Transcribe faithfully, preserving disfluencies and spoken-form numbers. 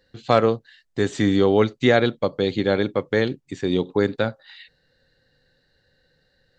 Faro decidió voltear el papel, girar el papel y se dio cuenta